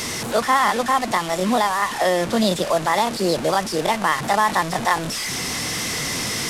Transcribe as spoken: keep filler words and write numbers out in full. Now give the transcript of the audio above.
ลูกค้าลูกค้าประจำก็สิฮู้แล้วว่าเออผู้นี้สิโอนบาทแรกกีบหรือว่ากีบแรกบาทแต่ว่าตามตาม